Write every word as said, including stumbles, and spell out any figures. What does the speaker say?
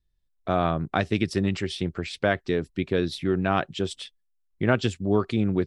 um, I think it's an interesting perspective, because you're not just, you're not just working with